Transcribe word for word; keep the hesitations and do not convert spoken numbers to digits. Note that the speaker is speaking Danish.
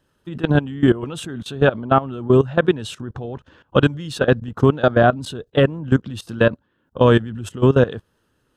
i den her nye undersøgelse her med navnet World Happiness Report, og den viser, at vi kun er verdens anden lykkeligste land, og vi blev slået af